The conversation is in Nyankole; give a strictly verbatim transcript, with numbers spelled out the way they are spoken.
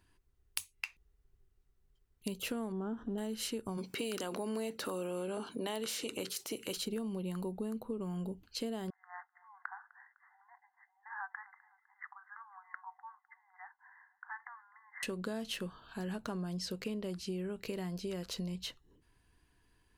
Ekyoma narishi omupiira gw'omwetorooro narishi ekiti ekiri omu muringo gw'enkurungu ky'erangi ya kineka kiine ekiina ahagati ekikozire omu muringo gw'omupiira kandi omu maisho gaakyo hariho akamanyiso k'endagiriro k'erangi ya kinekye.